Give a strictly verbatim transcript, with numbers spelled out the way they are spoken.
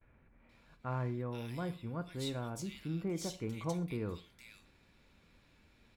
哎哟，莫想遐济啦，你身体才健康着。